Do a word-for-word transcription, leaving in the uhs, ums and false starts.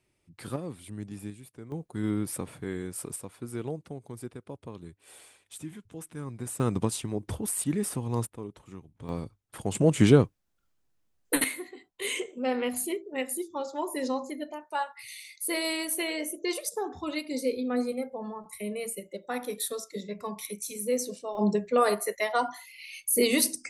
Grave, je me disais justement que ça fait, ça, ça faisait longtemps qu'on ne s'était pas parlé. Je t'ai vu poster un dessin de bâtiment trop stylé sur l'Insta l'autre jour. Bah, franchement, tu gères. Ben merci, merci, franchement, c'est gentil de ta part. C'est, c'est, c'était juste un projet que j'ai imaginé pour m'entraîner. C'était pas quelque chose que je vais concrétiser sous forme de plan, et cetera. C'est juste